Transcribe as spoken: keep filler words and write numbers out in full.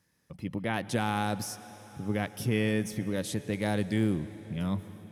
But people got jobs, people got kids, people got shit they gotta do, you know?